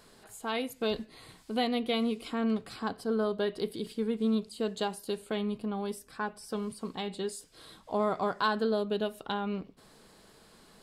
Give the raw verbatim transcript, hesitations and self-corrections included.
size, but then again you can cut a little bit if, if you really need to adjust the frame. You can always cut some some edges or or add a little bit of um